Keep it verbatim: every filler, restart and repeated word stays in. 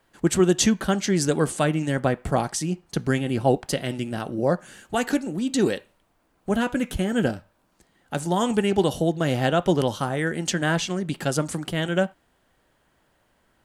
which were the two countries that were fighting there by proxy to bring any hope to ending that war. Why couldn't we do it? What happened to Canada? I've long been able to hold my head up a little higher internationally because I'm from Canada.